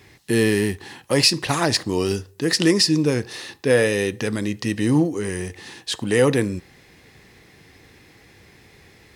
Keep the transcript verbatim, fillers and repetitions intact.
øh, og eksemplarisk måde. Det er ikke så længe siden, da, da, da man i D B U øh, skulle lave den